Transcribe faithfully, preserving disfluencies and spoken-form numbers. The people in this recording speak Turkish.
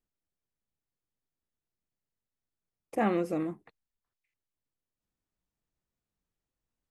Tamam o zaman.